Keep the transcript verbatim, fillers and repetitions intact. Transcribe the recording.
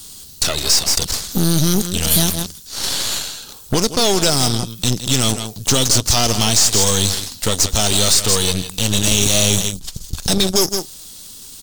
tell you something. Mm-hmm. You know what I mean? What about, um, and, you know, drugs are part of my story, drugs are part of your story, and, and in A A, I mean, we're,